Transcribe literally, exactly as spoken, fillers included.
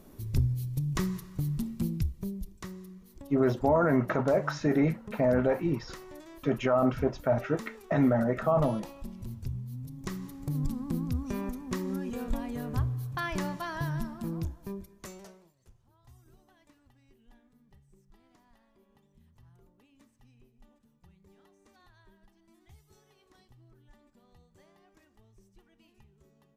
He was born in Quebec City, Canada East, to John Fitzpatrick and Mary Connolly.